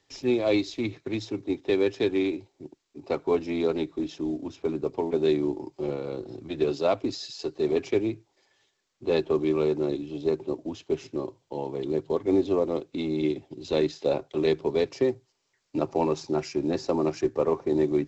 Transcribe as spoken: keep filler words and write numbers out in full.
a i svih prisutnih te večeri, također i oni koji su uspjeli da pogledaju e, videozapis sa te večeri, da je to bilo jedno izuzetno uspješno, ovaj, lepo organizovano i zaista lepo veče na ponos naše, ne samo naše parohije, nego i